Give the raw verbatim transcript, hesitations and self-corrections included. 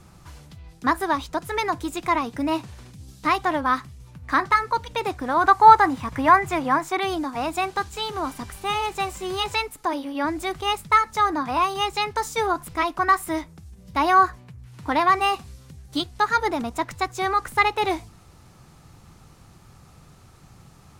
まずはひとつめの記事からいくね。タイトルは、簡単コピペでクロードコードにひゃくよんじゅうよんしゅるいのエージェントチームを作成。エージェンシーエージェンツという よんじゅうケー スター調の エーアイ エージェント集を使いこなす。だよ。これはね、GitHub でめちゃくちゃ注目されてる。